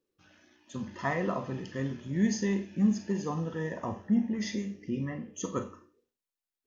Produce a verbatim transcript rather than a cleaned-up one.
zum Teil auf religiöse, insbesondere auf biblische Themen zurück.